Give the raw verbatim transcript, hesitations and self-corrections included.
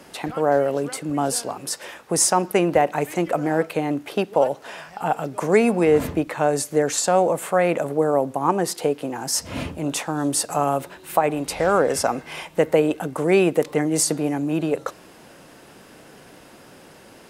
temporarily to Muslims was something that I think American people uh, agree with, because they're so afraid of where Obama's taking us in terms of fighting terrorism, that they agree that there needs to be an immediate